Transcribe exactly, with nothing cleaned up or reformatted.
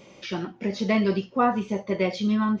precedendo di quasi sette decimi